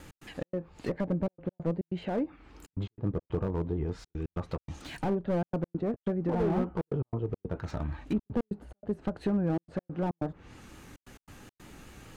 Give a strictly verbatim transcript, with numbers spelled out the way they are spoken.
Jaka temperatura wody dzisiaj? Dzisiaj temperatura wody jest dwa stopnie. A jutro jaka będzie przewidywana? Może, może będzie taka sama. I to jest satysfakcjonujące dla nas.